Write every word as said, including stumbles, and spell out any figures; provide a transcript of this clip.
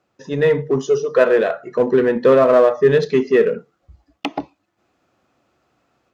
El cine impulsó su carrera y complementó las grabaciones que hicieron.